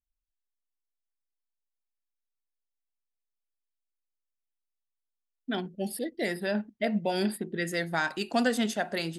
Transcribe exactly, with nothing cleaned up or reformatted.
Não, com certeza. É bom se preservar. E quando a gente aprende